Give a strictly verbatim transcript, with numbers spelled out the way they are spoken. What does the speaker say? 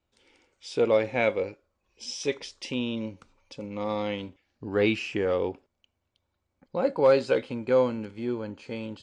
So I have a sixteen to nine ratio. Likewise, I can go in the view and change